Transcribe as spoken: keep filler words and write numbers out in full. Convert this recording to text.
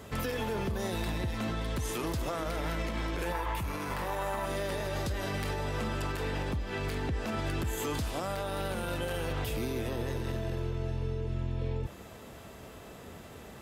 दिल में सुबह रखी है, सुबह रखी है।